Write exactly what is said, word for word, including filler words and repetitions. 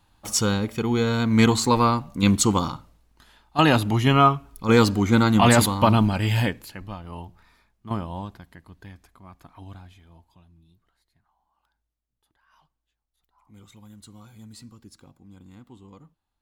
kterou je Miroslava Němcová. Alias Božena. Alias Božena Němcová. Alias Pana Marie třeba, jo. No jo, tak jako to je taková ta aura, že jo, kolem ní prostě, no, ale co dál? Co dál? Miroslava Němcová je mi sympatická poměrně, pozor.